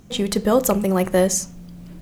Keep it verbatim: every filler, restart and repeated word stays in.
you to build something like this.